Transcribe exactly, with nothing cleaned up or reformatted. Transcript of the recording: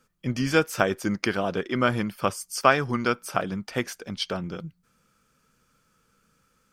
In dieser Zeit sind gerade immerhin fast zweihundert Zeilen Text entstanden.